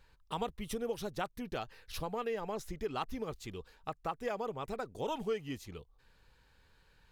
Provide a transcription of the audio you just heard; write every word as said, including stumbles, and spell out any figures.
আমার পিছনে বসা যাত্রীটা সমানে আমার সিটে লাথি মারছিল আর তাতে আমার মাথাটা গরম হয়ে গিয়েছিল।